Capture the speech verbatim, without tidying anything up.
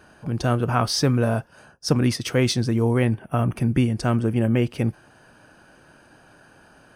in terms of how similar some of these situations that you're in um, can be in terms of, you know, making